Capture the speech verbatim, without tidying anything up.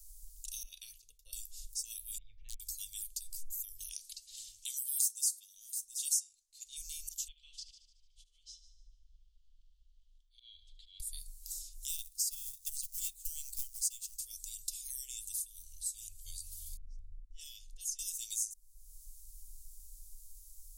uh, act of the play, so that way you can have a climactic third act. Mm. In regards to this film, Jesse, could you name the Chekhov's gun for us? Oh, the coffee. Yeah, so there's a reoccurring conversation throughout the entirety of the film. Someone poisoned the water. Yeah, that's the other thing is...